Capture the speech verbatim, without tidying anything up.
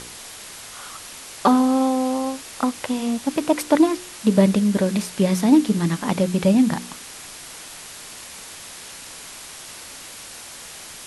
Oh, oke. Tapi teksturnya dibanding brownies biasanya gimana, Kak? Ada bedanya nggak?